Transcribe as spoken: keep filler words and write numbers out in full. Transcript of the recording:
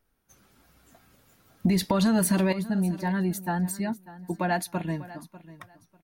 Disposa de serveis de mitjana distància operats per Renfe.